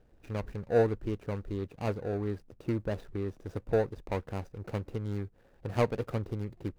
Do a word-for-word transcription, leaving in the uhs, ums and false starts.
an option, or the Patreon page. As always, the two best ways to support this podcast and continue and help it to continue to keep